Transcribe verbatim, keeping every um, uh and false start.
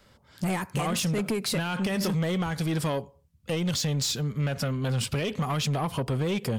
Nou ja, kent, als je hem, denk ik. Zeg, nou, kent of meemaakt of in ieder geval enigszins met hem, met hem spreekt. Maar als je hem de afgelopen weken